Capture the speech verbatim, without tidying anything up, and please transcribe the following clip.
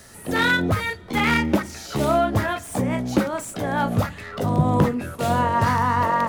Something that sure enough set your stuff on fire.